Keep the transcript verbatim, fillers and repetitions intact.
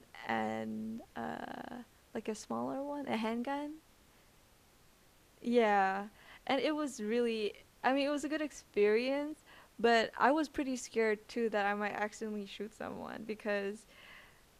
and uh, like a smaller one, a handgun. Yeah, and it was really, I mean, it was a good experience, but I was pretty scared too that I might accidentally shoot someone because